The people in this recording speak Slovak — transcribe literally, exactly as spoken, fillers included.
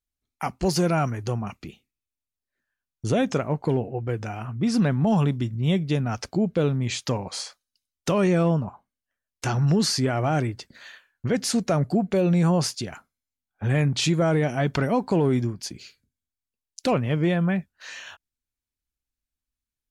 a pozeráme do mapy. Zajtra okolo obeda by sme mohli byť niekde nad kúpeľmi Štós. To je ono. Tam musia variť, veď sú tam kúpeľní hostia. Len či varia aj pre okolo idúcich. To nevieme,